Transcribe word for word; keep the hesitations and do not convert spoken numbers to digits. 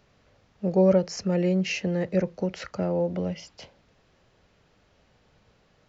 город смоленщина иркутская область